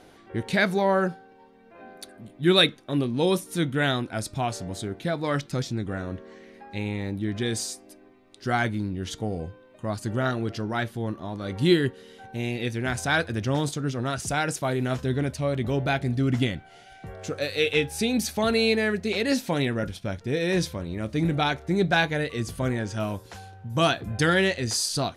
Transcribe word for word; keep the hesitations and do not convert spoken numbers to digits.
Your Kevlar, you're like on the lowest to the ground as possible. So your Kevlar is touching the ground, and you're just dragging your skull across the ground with your rifle and all that gear. And if they're not sat if the drone instructors are not satisfied enough, they're gonna tell you to go back and do it again. It, it seems funny and everything. It is funny in retrospect. It is funny, you know. Thinking back, thinking back at it is funny as hell. But during it, it sucked.